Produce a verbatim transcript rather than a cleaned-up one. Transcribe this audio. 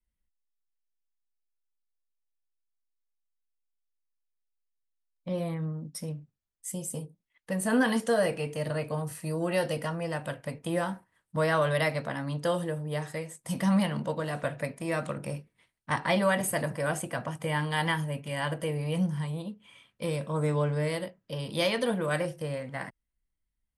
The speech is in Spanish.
Em, sí, sí, sí. Pensando en esto de que te reconfigure o te cambie la perspectiva, voy a volver a que para mí todos los viajes te cambian un poco la perspectiva porque a- hay lugares a los que vas y capaz te dan ganas de quedarte viviendo ahí eh, o de volver. Eh, y hay otros lugares que la,